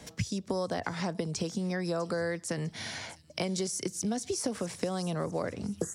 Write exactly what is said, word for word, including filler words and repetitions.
people that are, have been taking your yogurts, and and just it must be so fulfilling and rewarding.